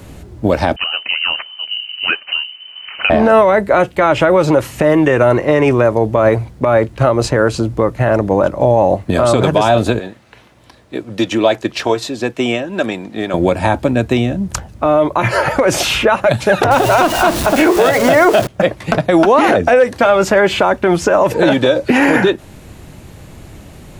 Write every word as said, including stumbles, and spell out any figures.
what happened? No, I, gosh, I wasn't offended on any level by, by Thomas Harris's book, Hannibal, at all. Yeah, um, so the violence, it, it, did you like the choices at the end? I mean, you know, what happened at the end? Um, I, I was shocked. Weren't you? I, I was. I think Thomas Harris shocked himself. You did? Well, did